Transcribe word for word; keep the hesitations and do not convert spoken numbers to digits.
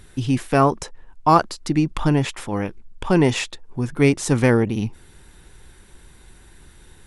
he felt, ought to be punished for it, punished with great severity.